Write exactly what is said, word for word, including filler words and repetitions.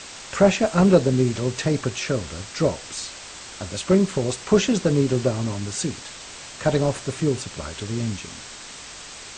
Pressure under the needle tapered shoulder drops, and the spring force pushes the needle down on the seat, cutting off the fuel supply to the engine.